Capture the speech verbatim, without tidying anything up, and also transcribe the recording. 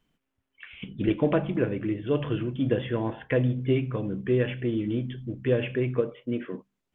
Il est compatible avec les autres outils d'assurance qualité comme P H P Unit ou P H P Code Sniffer.